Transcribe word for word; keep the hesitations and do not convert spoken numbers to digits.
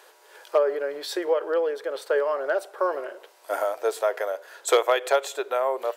Uh, you know, you see what really is going to stay on, and that's permanent. Uh-huh. That's not going to... So if I touched it now, nothing...